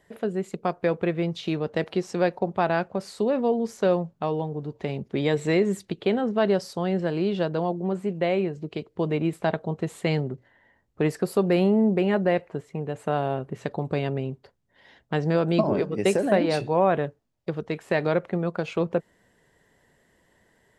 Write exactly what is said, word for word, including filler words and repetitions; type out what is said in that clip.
fazer esse papel preventivo, até porque você vai comparar com a sua evolução ao longo do tempo. E às vezes pequenas variações ali já dão algumas ideias do que que poderia estar acontecendo. Por isso que eu sou bem, bem adepta assim dessa, desse acompanhamento. Mas meu amigo, Não, eu vou ter que sair excelente. agora. Eu vou ter que sair agora porque o meu cachorro tá